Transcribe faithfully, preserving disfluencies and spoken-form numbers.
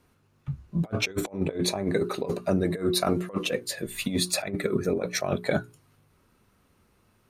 Bajo Fondo Tango Club and the Gotan Project have fused tango with electronica.